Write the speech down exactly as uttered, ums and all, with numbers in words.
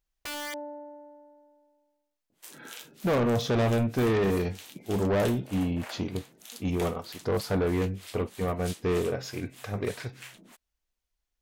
No, no, solamente Uruguay y Chile. Y bueno, si todo sale bien, próximamente Brasil también.